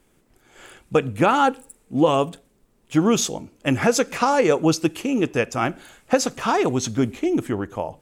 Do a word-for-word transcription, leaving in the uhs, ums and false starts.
But God loved Jerusalem, and Hezekiah was the king at that time. Hezekiah was a good king, if you'll recall.